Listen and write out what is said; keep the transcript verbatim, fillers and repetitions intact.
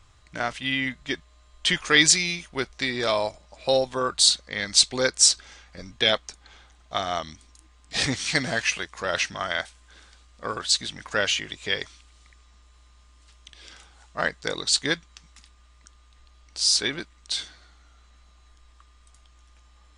Now if you get too crazy with the uh, hull verts and splits and depth, um, it can actually crash Maya, or excuse me, crash U D K. Alright, that looks good. Save it.